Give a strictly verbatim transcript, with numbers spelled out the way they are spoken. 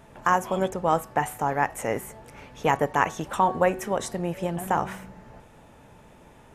As one of the world's best directors, he added that he can't wait to watch the movie himself.